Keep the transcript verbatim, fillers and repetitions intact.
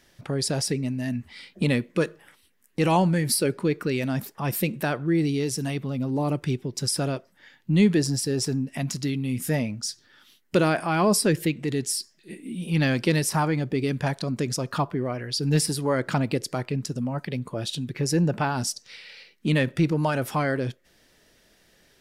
processing, and then, you know, but it all moves so quickly. And I I think that really is enabling a lot of people to set up new businesses and, and to do new things. But I, I also think that it's, you know, again, it's having a big impact on things like copywriters. And this is where it kind of gets back into the marketing question, because in the past, you know, people might have hired a